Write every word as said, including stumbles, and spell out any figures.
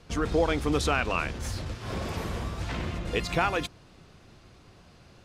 Reporting from the sidelines. It's college